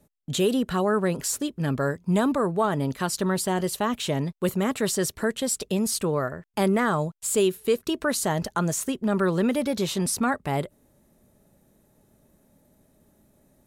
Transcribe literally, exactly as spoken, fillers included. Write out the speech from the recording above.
J D Power ranks Sleep Number number one in customer satisfaction with mattresses purchased in-store. And now, save fifty percent on the Sleep Number Limited Edition Smart Bed.